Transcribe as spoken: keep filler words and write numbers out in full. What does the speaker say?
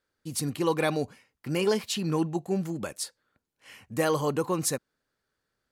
tisíc kilogramů k nejlehčím notebookům vůbec. Dell ho dokonce